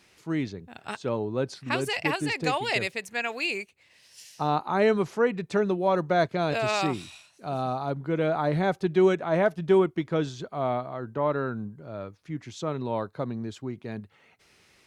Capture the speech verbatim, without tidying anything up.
freezing. So let's. How's let's that? How's that going? Care. If it's been a week, uh, I am afraid to turn the water back on Ugh. to see. Uh, I'm gonna. I have to do it. I have to do it because uh, our daughter and uh, future son-in-law are coming this weekend.